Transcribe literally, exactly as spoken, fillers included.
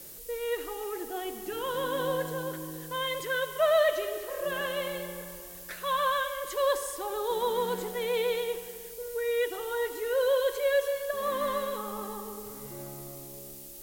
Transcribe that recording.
Behold thy daughter and her virgin train come to salute thee with all duties long.